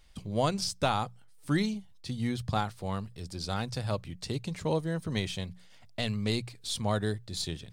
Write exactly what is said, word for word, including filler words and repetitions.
one-stop, free-to-use platform is designed to help you take control of your information and make smarter decisions.